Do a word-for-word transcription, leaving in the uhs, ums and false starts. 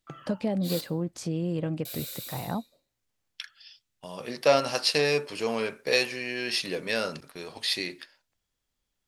어떻게 하는 게 좋을지 이런 게 또 있을까요? 어 일단 하체 부종을 빼주시려면 그 혹시